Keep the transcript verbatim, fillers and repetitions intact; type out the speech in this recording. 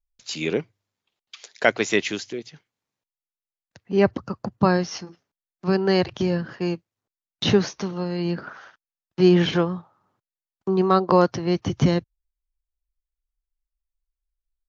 квартиры. Как вы себя чувствуете? Я пока купаюсь в энергиях и чувствую их, вижу. Не могу ответить.